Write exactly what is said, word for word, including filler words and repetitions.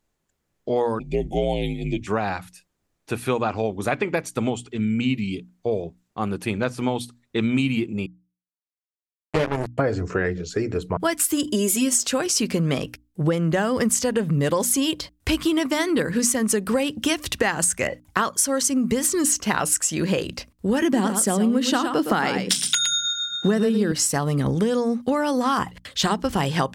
or they're going in the draft to fill that hole? Because I think that's the most immediate hole on the team. That's the most immediate need. Yeah, I mean, players in free agency this month. What's the easiest choice you can make? Window instead of middle seat? Picking a vendor who sends a great gift basket? Outsourcing business tasks you hate? What about, about selling, selling with Shopify? Shopify? Whether you're selling a little or a lot, Shopify helps